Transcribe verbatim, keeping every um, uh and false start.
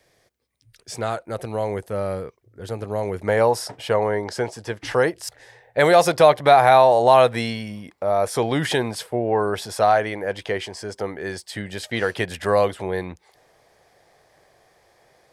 It's not nothing wrong with uh, there's nothing wrong with males showing sensitive traits. And we also talked about how a lot of the uh, solutions for society and education system is to just feed our kids drugs when